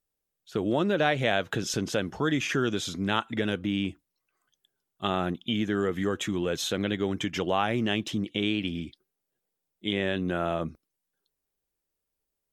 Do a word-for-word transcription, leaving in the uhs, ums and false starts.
So one that I have, because since I'm pretty sure this is not going to be on either of your two lists, I'm going to go into July nineteen eighty in uh,